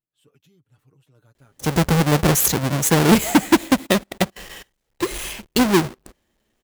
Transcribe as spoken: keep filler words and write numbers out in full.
Do tohohle prostředí museli. Ivi,